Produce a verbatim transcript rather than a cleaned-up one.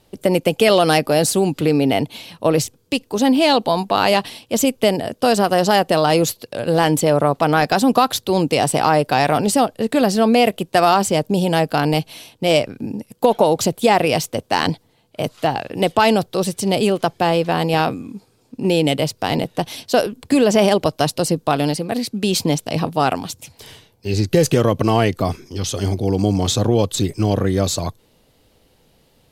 Sitten niiden kellonaikojen sumpliminen olisi pikkusen helpompaa ja, ja sitten toisaalta jos ajatellaan just Länsi-Euroopan aikaa, se on kaksi tuntia se aikaero, niin se on, kyllä se on merkittävä asia, että mihin aikaan ne, ne kokoukset järjestetään, että ne painottuu sitten sinne iltapäivään ja niin edespäin, että se, kyllä se helpottaisi tosi paljon esimerkiksi bisnestä ihan varmasti. Niin siis Keski-Euroopan aika, jossa johon kuuluu muun muassa Ruotsi, Norja, Saksa,